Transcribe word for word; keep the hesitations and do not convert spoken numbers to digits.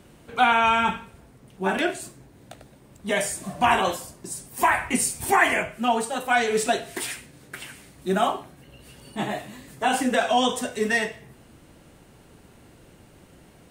Uh, warriors? Yes, battles. It's fire. It's fire. No, it's not fire. It's like, you know. That's in the old in the